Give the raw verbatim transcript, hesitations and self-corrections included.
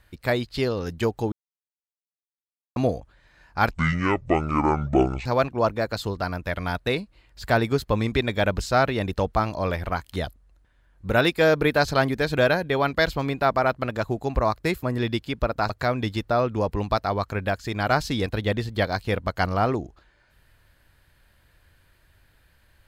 Kaicil Jokowi Mo. Artinya pangeran bangsawan keluarga Kesultanan Ternate, sekaligus pemimpin negara besar yang ditopang oleh rakyat. Beralih ke berita selanjutnya, Saudara. Dewan Pers meminta aparat penegak hukum proaktif menyelidiki peretas akun digital dua puluh empat awak redaksi narasi yang terjadi sejak akhir pekan lalu.